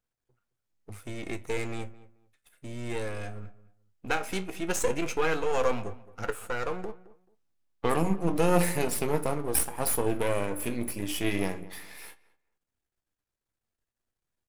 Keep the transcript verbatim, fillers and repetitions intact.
وفي ايه تاني؟ في آه، لا، في في بس قديم شويه، اللي هو رامبو. عارف رامبو؟ رامبو ده سمعت عنه بس حاسه هيبقى فيلم كليشيه يعني.